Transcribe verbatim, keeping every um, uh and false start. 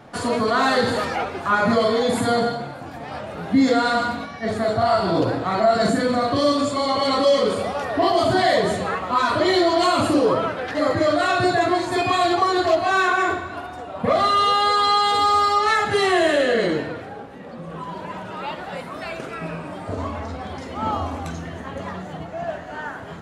Culturais, a violência virá espetáculo. Agradecemos a todos os colaboradores. Com vocês, abrindo o nosso campeonato intermunicipal de Muricobar.